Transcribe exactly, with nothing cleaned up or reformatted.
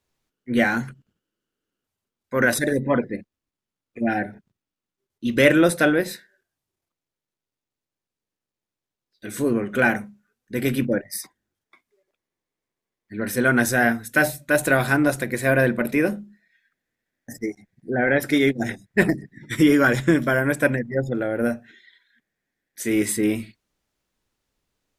Ya, por hacer deporte, claro. Y verlos tal vez, el fútbol, claro. ¿De qué equipo eres? El Barcelona, o sea, ¿estás, estás trabajando hasta que sea hora del partido? Sí, la verdad es que yo igual, yo igual, para no estar nervioso, la verdad. Sí, sí.